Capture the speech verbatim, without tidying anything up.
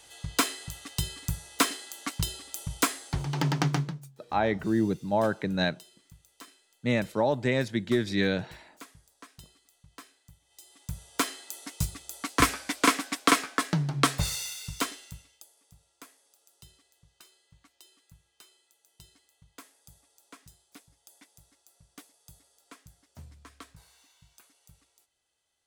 I agree with Mark in that, man, for all Dansby gives you,